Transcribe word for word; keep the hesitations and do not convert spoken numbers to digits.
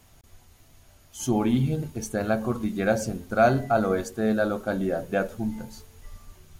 Su origen está en la Cordillera Central al oeste de la localidad de Adjuntas.